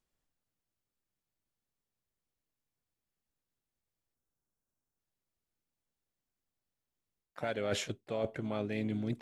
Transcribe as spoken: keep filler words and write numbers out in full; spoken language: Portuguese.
Cara, eu acho top uma lane muito